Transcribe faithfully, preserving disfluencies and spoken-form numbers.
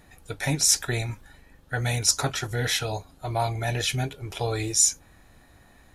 The paint scheme remains controversial among management employees.